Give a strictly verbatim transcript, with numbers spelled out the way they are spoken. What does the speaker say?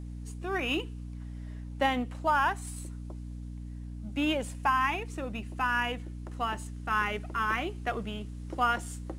is three. Then plus b is five, so it would be five plus five i. That would be plus